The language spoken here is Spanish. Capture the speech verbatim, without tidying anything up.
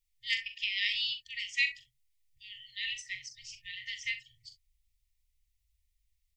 la que queda ahí por el centro, por una de las calles principales del centro.